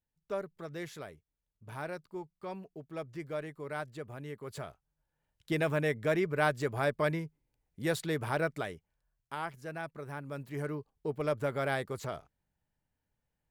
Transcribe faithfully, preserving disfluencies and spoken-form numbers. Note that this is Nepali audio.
उत्तर प्रदेशलाई भारतको कम उपलब्धि गरेको राज्य भनिएको छ किनभने गरिब राज्य भए पनि यसले भारतलाई आठजना प्रधानमन्त्रीहरू उपलब्ध गराएको छ।